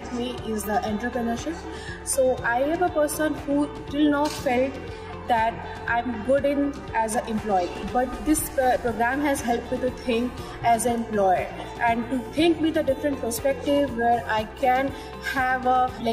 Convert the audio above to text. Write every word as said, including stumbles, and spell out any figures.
Me is the entrepreneurship. So I am a person who till now felt that I'm good in as an employee, but this uh, program has helped me to think as an employer and to think with a different perspective where I can have a